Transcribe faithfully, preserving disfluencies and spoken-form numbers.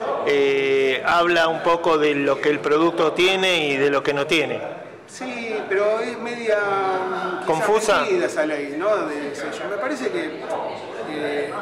eh, habla un poco de lo que el producto tiene y de lo que no tiene. Sí, pero es media confusa esa ley, ¿no? De, yo, me parece que eh,